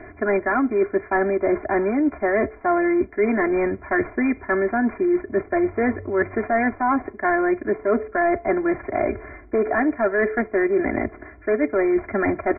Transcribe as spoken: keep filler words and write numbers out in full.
To my ground beef with finely diced onion, carrot, celery, green onion, parsley, Parmesan cheese, the spices, Worcestershire sauce, garlic, the soaked bread, and whisked egg. Bake uncovered for thirty minutes. For the glaze, combine ketchup